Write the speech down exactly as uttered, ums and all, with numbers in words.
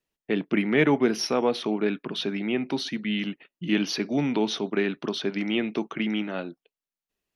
El primero versaba sobre el procedimiento civil y el segundo sobre el procedimiento criminal.